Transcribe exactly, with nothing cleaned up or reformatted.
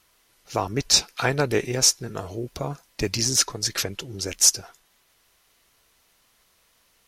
War mit einer der ersten in Europa, der dieses konsequent umsetzte.